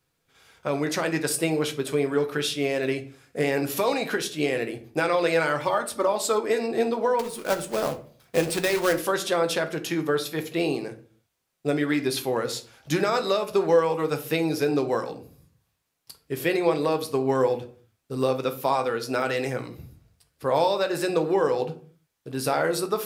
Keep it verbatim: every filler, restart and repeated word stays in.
Uh, we're trying to distinguish between real Christianity and phony Christianity, not only in our hearts, but also in, in the world as, as well. And today we're in First John chapter two, verse fifteen. Let me read this for us. Do not love the world or the things in the world. If anyone loves the world, the love of the Father is not in him. For all that is in the world, the desires of the